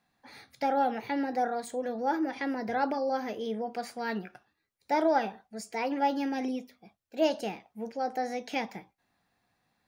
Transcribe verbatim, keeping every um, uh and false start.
Второе. Мухаммад Расулуллах. Мухаммад раб Аллаха и его посланник. Второе. Восстань во дне молитвы. Третье. Выплата закята.